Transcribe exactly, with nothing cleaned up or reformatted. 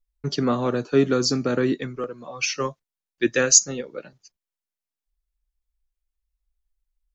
که مهارت‌های لازم برای امرار معاش را به دست نیاورند.